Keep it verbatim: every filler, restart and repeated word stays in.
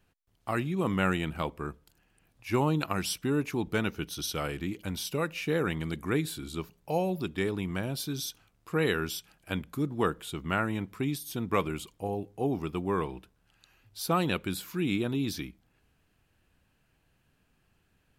Are you a Marian helper? Join our Spiritual Benefit Society and start sharing in the graces of all the daily masses, prayers, and good works of Marian priests and brothers all over the world. Sign up is free and easy.